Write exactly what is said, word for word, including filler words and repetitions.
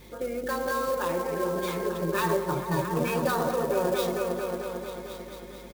对于刚刚来的这个很大的挑战，应该要做的是